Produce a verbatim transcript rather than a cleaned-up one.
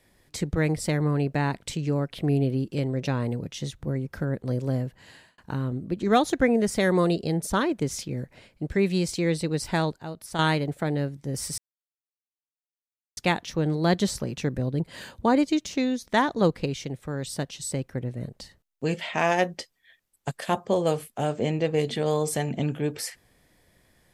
to bring ceremony back to your community in Regina, which is where you currently live. Um, but you're also bringing the ceremony inside this year. In previous years, it was held outside in front of the Saskatchewan Legislature building. Why did you choose that location for such a sacred event? We've had a couple of, of individuals and, and groups